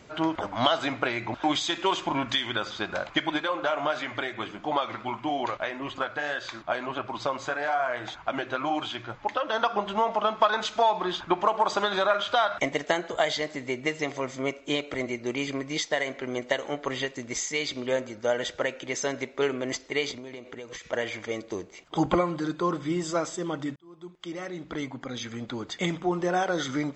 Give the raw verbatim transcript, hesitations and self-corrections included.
mais emprego, os setores produtivos da sociedade, que poderiam dar mais empregos, como a agricultura, a indústria têxtil, a indústria de produção de cereais, a metalúrgica. Portanto, ainda continuam, portanto, parentes pobres do próprio Orçamento Geral do Estado. Entretanto, a agente de Desenvolvimento e Empreendedorismo diz estar a implementar um projeto de seis milhões de dólares para a criação de pelo menos três mil empregos para a juventude. O plano diretor visa, acima de tudo, criar emprego para a juventude, empoderar a juventude